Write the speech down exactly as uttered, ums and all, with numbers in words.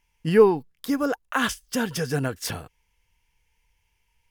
यो केवल आश्चर्यजनक छ!